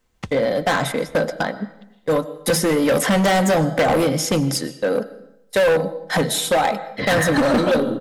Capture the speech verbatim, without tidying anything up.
学大学社团有就是有参加这种表演性质的就很帅，像什么热舞